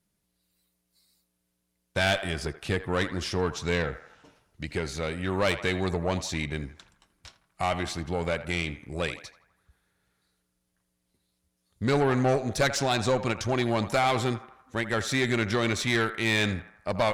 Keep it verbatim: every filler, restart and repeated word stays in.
That is a kick right in the shorts there, because uh, you're right. They were the one seed and obviously blow that game late. Miller and Moulton text lines open at twenty-one thousand. Frank Garcia going to join us here in about